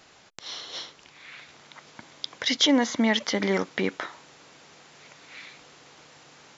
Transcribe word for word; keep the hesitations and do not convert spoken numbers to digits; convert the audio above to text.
причина смерти lil peep